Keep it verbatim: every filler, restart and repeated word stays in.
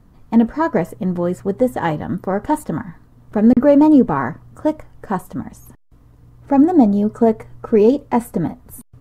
and a progress invoice with this item for a customer. From the gray menu bar, click Customers. From the menu, click Create Estimates.